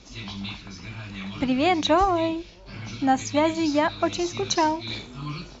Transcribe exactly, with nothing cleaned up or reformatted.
привет джой на связи я очень скучал